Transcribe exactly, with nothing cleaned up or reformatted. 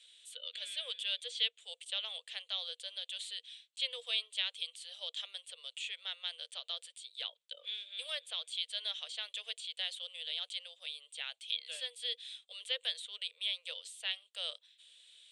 可是我觉得这些婆比较让我看到的，真的就是进入婚姻家庭之后，他们怎么去慢慢的找到自己要的。嗯，因为早期真的好像就会期待说女人要进入婚姻家庭，甚至我们这本书里面有三个